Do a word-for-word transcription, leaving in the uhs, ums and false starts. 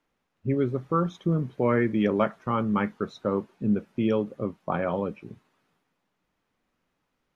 He was the first to employ the electron microscope in the field of biology.